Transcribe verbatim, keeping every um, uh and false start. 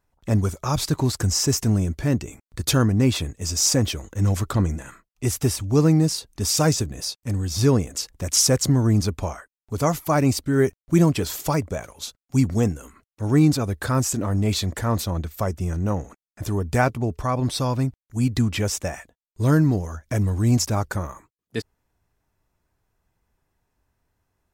And with obstacles consistently impending, determination is essential in overcoming them. It's this willingness, decisiveness, and resilience that sets Marines apart. With our fighting spirit, we don't just fight battles, we win them. Marines are the constant our nation counts on to fight the unknown. And through adaptable problem solving, we do just that. Learn more at marines dot com.